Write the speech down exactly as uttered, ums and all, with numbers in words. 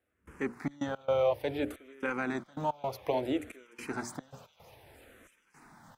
Et puis, euh, en fait, j'ai trouvé la vallée tellement splendide que je suis resté.